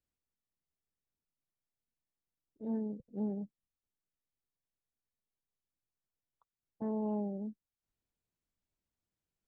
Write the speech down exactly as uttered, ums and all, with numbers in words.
ừ, ừ, ừ,